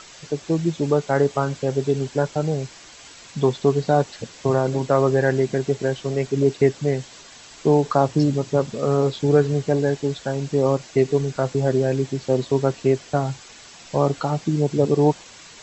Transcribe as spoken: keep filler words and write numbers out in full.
कह सकते हो कि सुबह साढ़े पाँच छह बजे निकला था मैं दोस्तों के साथ, थोड़ा लूटा वगैरह लेकर के फ्रेश होने के लिए खेत में। तो काफी मतलब अ, सूरज निकल रहे थे उस टाइम पे, और खेतों में काफी हरियाली थी, सरसों का खेत था। और काफी मतलब रोड